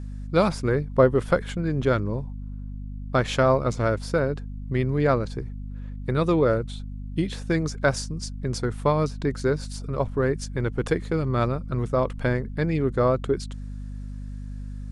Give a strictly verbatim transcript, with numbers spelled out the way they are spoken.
Lastly, by reflection in general, I shall, as I have said, mean reality. In other words, each thing's essence insofar as it exists and operates in a particular manner and without paying any regard to its